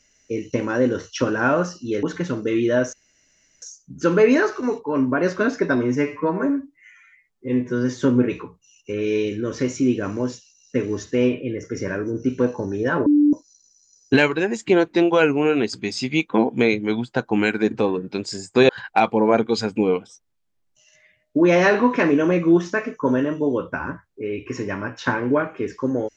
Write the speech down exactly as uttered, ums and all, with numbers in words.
el tema de los cholados y el bus, que son bebidas, son bebidas como con varias cosas que también se comen, entonces son muy ricos. Eh, no sé si, digamos, te guste en especial algún tipo de comida. O... La verdad es que no tengo alguno en específico, me, me gusta comer de todo, entonces estoy a, a probar cosas nuevas. Uy, hay algo que a mí no me gusta que comen en Bogotá, eh, que se llama changua, que es como